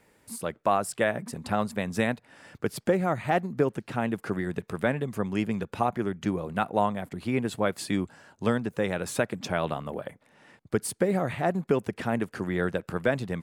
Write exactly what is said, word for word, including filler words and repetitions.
like Boz Scaggs and Townes Van Zandt, but Spehar hadn't built the kind of career that prevented him from leaving the popular duo not long after he and his wife Sue learned that they had a second child on the way. But Spehar hadn't built the kind of career that prevented him